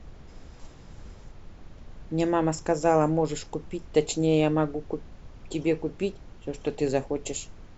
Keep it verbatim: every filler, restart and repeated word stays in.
Мне мама сказала, можешь купить, точнее я могу тебе купить все, что ты захочешь.